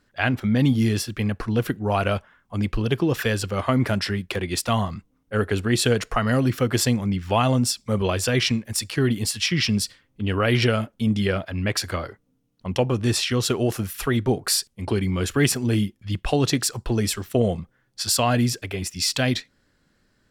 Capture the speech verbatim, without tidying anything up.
and for many years has been a prolific writer on the political affairs of her home country, Kyrgyzstan. Erica's research primarily focusing on the violence, mobilization, and security institutions in Eurasia, India, and Mexico. On top of this, she also authored three books, including most recently, The Politics of Police Reform, Societies Against the State,